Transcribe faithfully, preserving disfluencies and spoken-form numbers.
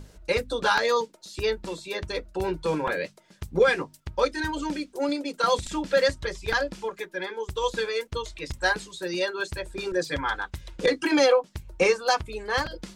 en tu dial ciento siete punto nueve. Bueno, hoy tenemos un, un invitado súper especial porque tenemos dos eventos que están sucediendo este fin de semana. El primero es la final